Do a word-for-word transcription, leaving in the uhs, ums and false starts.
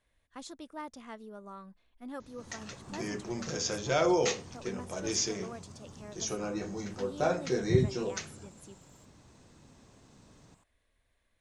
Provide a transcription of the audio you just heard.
I shall be glad to have you along and hope you will find it pleasant. De Punta de Sayago, que nos parece que son áreas muy importantes, de hecho,